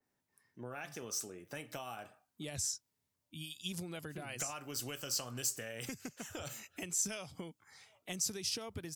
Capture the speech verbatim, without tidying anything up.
Miraculously. Thank God. Yes. E- evil never dies. God was with us on this day. and so and so they show up at his